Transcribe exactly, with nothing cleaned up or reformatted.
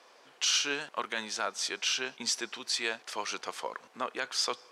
trzy organizacje, trzy instytucje tworzy to forum. No, jak w